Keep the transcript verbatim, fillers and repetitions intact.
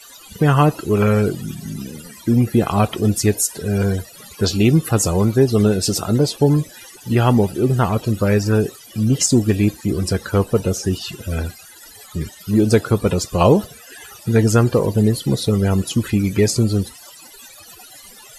mehr hat oder irgendwie Art uns jetzt äh, das Leben versauen will, sondern es ist andersrum. Wir haben auf irgendeine Art und Weise nicht so gelebt, wie unser Körper das sich, äh, wie unser Körper das braucht, unser gesamter Organismus, sondern wir haben zu viel gegessen, sind